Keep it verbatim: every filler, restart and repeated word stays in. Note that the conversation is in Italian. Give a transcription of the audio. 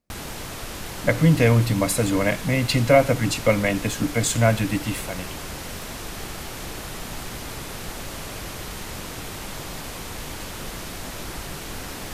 La quinta e ultima stagione è incentrata principalmente sul personaggio di Tiffany.